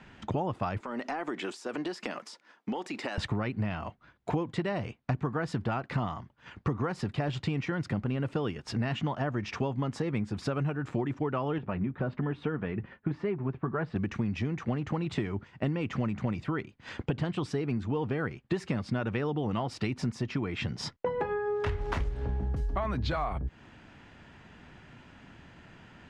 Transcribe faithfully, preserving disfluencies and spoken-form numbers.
Qualify for an average of seven discounts. Multitask right now. Quote today at Progressive dot com. Progressive Casualty Insurance Company and Affiliates. National average twelve-month savings of seven hundred forty-four dollars by new customers surveyed who saved with Progressive between June twenty twenty-two and May twenty twenty-three. Potential savings will vary. Discounts not available in all states and situations. On the job.